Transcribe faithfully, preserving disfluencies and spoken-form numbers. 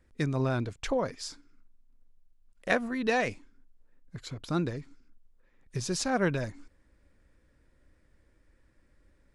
in the land of toys. Every day, except Sunday, is a Saturday.